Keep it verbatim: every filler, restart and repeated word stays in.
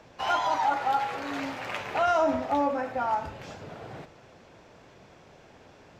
Oh, oh my God.